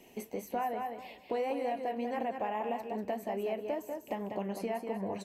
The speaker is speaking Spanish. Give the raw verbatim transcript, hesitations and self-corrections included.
esté suave. Puede ayudar también a reparar las puntas abiertas, tan conocidas como